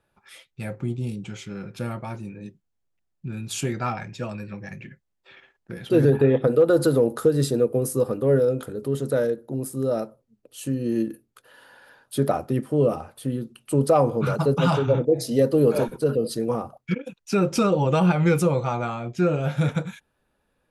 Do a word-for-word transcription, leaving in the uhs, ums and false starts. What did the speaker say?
也不一定就是正儿八经的能睡个大懒觉那种感觉。对，所以对对对，很多的这种科技型的公司，很多人可能都是在公司啊去去打地铺啊，去住帐篷的，这这这个很多企业都有这这种情况。这这我倒还没有这么夸张，这